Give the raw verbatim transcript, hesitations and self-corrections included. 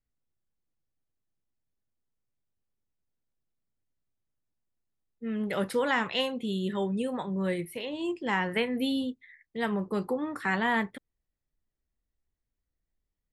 Ừm, ở chỗ làm em thì hầu như mọi người sẽ là Gen Z, nên là một người cũng khá là